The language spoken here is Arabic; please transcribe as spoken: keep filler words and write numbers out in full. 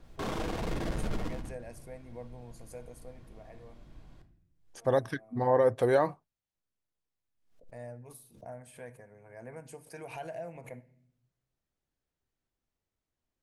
حاجات زي الاسباني برضو، مسلسلات اسباني بتبقى حلوه. اتفرجت على ما وراء الطبيعة. آه بص انا مش فاكر، غالبا شفت له حلقه وما كان.